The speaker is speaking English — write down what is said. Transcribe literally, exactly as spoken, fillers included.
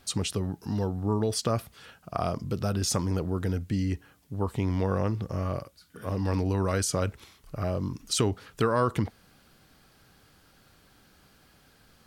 so much the more rural stuff. Uh, but that is something that we're going to be working more on, uh, on more on the low rise side. Um, so there are comp-